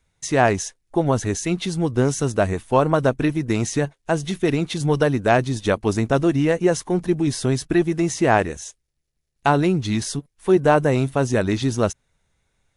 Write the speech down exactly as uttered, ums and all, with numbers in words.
sociais, como as recentes mudanças da reforma da Previdência, as diferentes modalidades de aposentadoria e as contribuições previdenciárias. Além disso, foi dada ênfase à legislação